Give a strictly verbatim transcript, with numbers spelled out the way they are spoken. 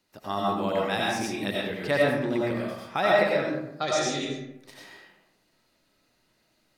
The On the Water magazine editor, Kevin Blinko. Hi, Kevin. Hi, Steve.